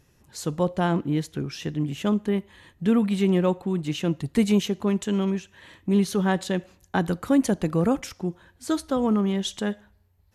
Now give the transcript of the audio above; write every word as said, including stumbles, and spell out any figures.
Sobota, jest to już siedemdziesiąty drugi dzień roku, dziesiąty tydzień się kończy, no już, mili słuchacze, a do końca tego roczku zostało nam jeszcze